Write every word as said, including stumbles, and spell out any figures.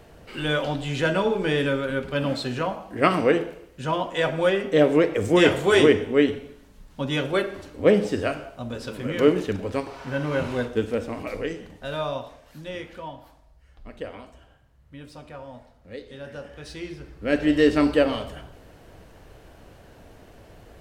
Le, on dit Jeannot, mais le, le prénom c'est Jean. Jean, oui. Jean Hervouet. Hervouet, oui. Oui, oui. On dit Hervouet? Oui, c'est ça. Ah ben ça fait mieux. Oui, oui, c'est breton. Jeannot Hervouet. De toute façon, oui. Alors, né quand? En quarante. mille neuf cent quarante. Oui. Et la date précise? vingt-huit décembre quarante.